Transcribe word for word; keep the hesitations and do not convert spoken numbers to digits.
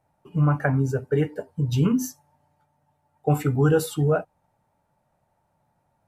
uma camisa preta e jeans configura sua